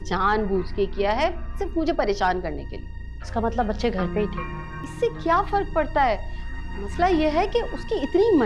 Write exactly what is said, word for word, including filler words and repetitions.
जानबूझ के किया है, सिर्फ मुझे परेशान करने के लिए। इसका मतलब बच्चे घर पे ही थे। इससे क्या फर्क पड़ता है? मसला यह है कि उसकी इतनी